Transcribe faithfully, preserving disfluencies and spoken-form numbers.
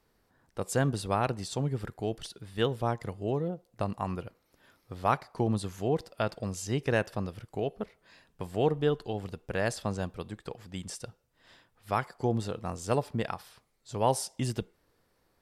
Dat zijn bezwaren die sommige verkopers veel vaker horen dan anderen. Vaak komen ze voort uit onzekerheid van de verkoper, bijvoorbeeld over de prijs van zijn producten of diensten. Vaak komen ze er dan zelf mee af, zoals is de